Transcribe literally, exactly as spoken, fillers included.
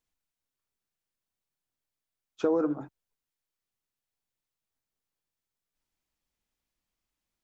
شاورما.